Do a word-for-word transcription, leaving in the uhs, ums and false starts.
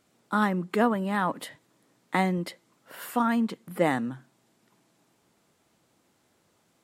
I'm going out and find them.